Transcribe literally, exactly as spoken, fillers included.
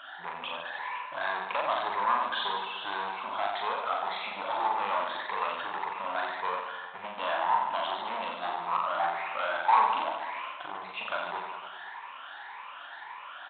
Dobrze. W ramach wywołanych przez słuchaczy, a właściwie oglądających te live, bo to są live wideo, może zmienię audio, to jest ciekawe.